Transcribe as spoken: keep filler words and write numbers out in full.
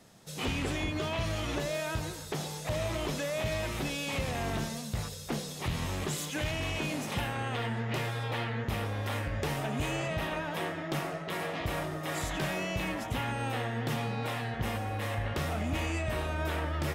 easing all of their, all of their fear. Strange times are here. Strange times are here.